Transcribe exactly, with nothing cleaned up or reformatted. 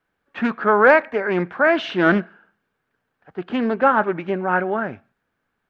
to correct their impression that the kingdom of God would begin right away.